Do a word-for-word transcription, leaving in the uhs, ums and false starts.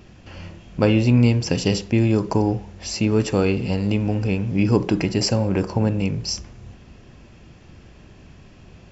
By using Names such as Phey Yew Kok Siva Choy and Lim Boon Heng We Hope to capture Some of The Common Names